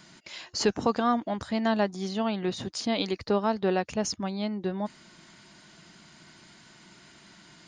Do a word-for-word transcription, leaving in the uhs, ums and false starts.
Ce programme entraîna l'adhésion et le soutien électoral de la classe moyenne de Monténégro.